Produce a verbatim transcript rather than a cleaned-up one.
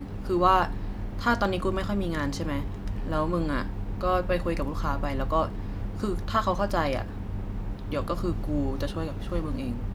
คือว่าถ้าตอนนี้กูไม่ค่อยมีงานใช่ไหมแล้วมึงอ่ะก็ไปคุยกับลูกค้าไปแล้วก็คือถ้าเขาเข้าใจอ่ะเดี๋ยวก็คือกูจะช่วยกับช่วยมึงเอง